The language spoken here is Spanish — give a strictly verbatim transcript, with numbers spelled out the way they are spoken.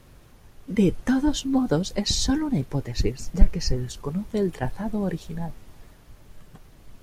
De todos modos, es sólo una hipótesis, ya que se desconoce el trazado original.